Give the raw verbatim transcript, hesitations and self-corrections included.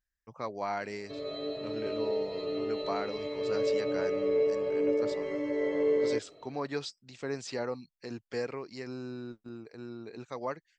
los jaguares, los, le- lo- los leopardos y cosas así acá en, en- en nuestra zona. Entonces, ¿cómo ellos diferenciaron el perro y el, el, el jaguar?